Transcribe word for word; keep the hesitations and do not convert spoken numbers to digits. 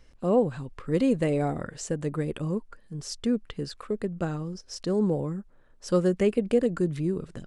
"Oh, how pretty they are," said the great Oak, and stooped his crooked boughs still more, so that they could get a good view of them.